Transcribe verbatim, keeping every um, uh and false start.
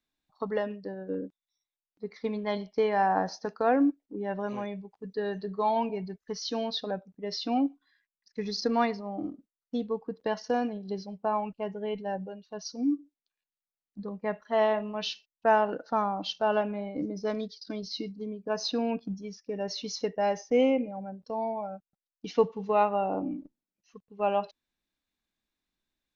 problèmes de, de criminalité à Stockholm, où il y a vraiment Oui. eu beaucoup de, de gangs et de pression sur la population, parce que justement, ils ont pris beaucoup de personnes et ils les ont pas encadrées de la bonne façon. Donc après, moi, je parle, enfin, je parle à mes, mes amis qui sont issus de l'immigration, qui disent que la Suisse fait pas assez, mais en même temps, euh, il faut pouvoir, euh, il faut pouvoir leur